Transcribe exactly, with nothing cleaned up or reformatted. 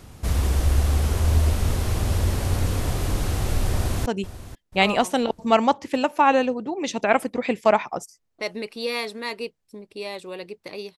دي يعني اه. اصلا لو اتمرمطتي في اللفه على الهدوم مش هتعرفي تروحي الفرح اصلا. طب مكياج، ما جبت مكياج ولا جبت اي